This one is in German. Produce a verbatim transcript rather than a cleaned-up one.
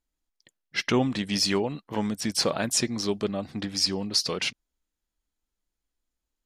Sturm-Division, womit sie zur einzigen so benannten Division des deutschen